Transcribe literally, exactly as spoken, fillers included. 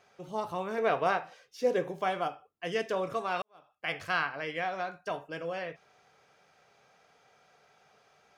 คือพ่อเขาแม่งแบบว่า "เชื่อ เดี๋ยวกูไปแบบ ไอ้เหี้ยโจรเข้ามาก็แบบแต่งข่า" อะไรอย่างเงี้ย แล้วจบเลยนะเว้ย